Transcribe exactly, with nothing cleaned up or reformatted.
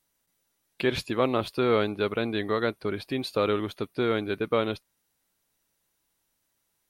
Kersti Vannas tööandja brändinguagentuurist Instar julgustab tööandjaid ebaõnnestunud